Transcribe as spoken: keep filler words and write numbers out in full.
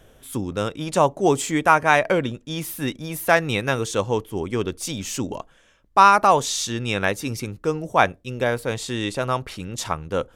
组呢，依照过去大概二零一四、一三年那个时候左右的技术啊，八到十年来进行更换，应该算是相当平常的。